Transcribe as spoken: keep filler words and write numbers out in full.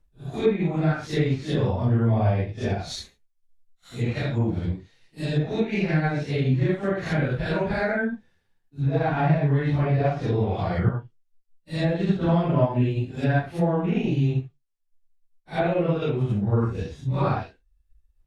The pudding would not stay still under my desk. It kept moving. And the pudding has a different kind of pedal pattern that I had to raise my desk a little higher. And it just dawned on me that for me, I don't know that it was worth it, but